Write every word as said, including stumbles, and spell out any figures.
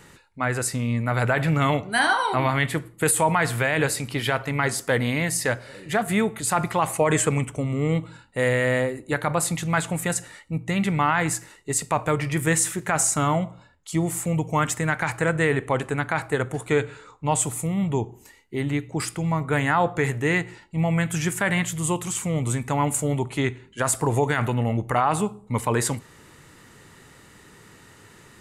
Mas, assim, na verdade, não. Não? Normalmente, o pessoal mais velho, assim, que já tem mais experiência, já viu, que sabe que lá fora isso é muito comum é, e acaba sentindo mais confiança, entende mais esse papel de diversificação que o fundo quant tem na carteira dele, pode ter na carteira, porque o nosso fundo, ele costuma ganhar ou perder em momentos diferentes dos outros fundos. Então, é um fundo que já se provou ganhador no longo prazo, como eu falei, são